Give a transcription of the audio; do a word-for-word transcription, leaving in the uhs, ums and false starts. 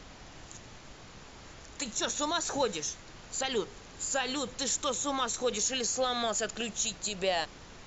Ты что, с ума сходишь? Салют, салют, ты что, с ума сходишь или сломался? Отключить тебя?